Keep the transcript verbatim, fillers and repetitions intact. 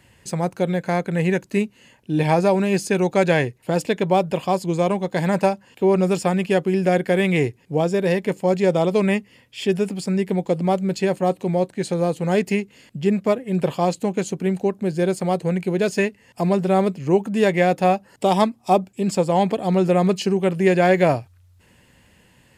समाअत करने का हक नहीं रखती, लिहाजा उन्हें इससे रोका जाए। फैसले के बाद दरख्वास्त गुजारों का कहना था कि वो नज़रसानी की अपील दायर करेंगे। वाज़ेह रहे कि फ़ौजी अदालतों ने शिद्दत पसंदी के मुकदमात में छः अफराद को मौत की सज़ा सुनाई थी, जिन पर इन दरख्वास्तों के सुप्रीम कोर्ट में ज़ेर समाअत होने की वजह से अमल दरामद रोक दिया गया था। ताहम अब इन सज़ाओं पर अमल दरामद शुरू कर दिया जाएगा।